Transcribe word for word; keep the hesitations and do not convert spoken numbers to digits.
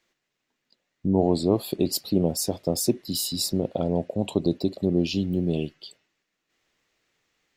Morozov exprime un certain scepticisme à l'encontre des technologies numériques.